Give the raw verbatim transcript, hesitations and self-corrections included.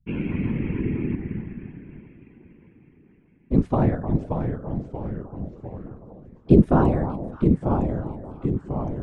In fire, on fire, on fire, on fire. In fire, in fire, in fire.